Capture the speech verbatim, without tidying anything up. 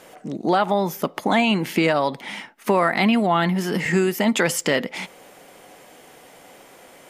levels the playing field for anyone who's, who's interested.